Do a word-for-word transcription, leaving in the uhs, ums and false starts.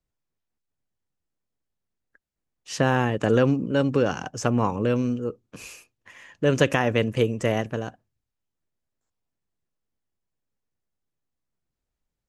ใช่แต่เริ่มเริ่มเบื่อสมองเริ่มเริ่มจะกลายเป็นเพลงแจ๊สไปละ